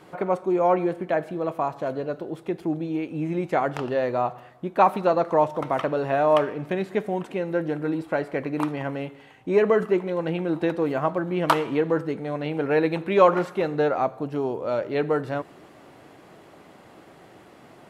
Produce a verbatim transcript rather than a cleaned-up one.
आपके पास कोई और यूएसबी टाइप सी वाला फास्ट चार्जर है तो उसके थ्रू भी ये इजीली चार्ज हो जाएगा। ये काफ़ी ज़्यादा क्रॉस कंपैटिबल है और इन्फिनिक्स के फ़ोन्स के अंदर जनरली इस प्राइस कैटेगरी में हमें ईयरबड्स देखने को नहीं मिलते, तो यहाँ पर भी हमें ईयरबड्स देखने को नहीं मिल रहे, लेकिन प्री ऑर्डर्स के अंदर आपको जो ईयरबड्स हैं